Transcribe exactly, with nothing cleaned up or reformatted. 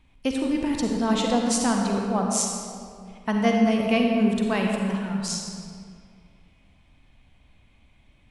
It will be better that I should understand you at once. And then they again moved away from the house.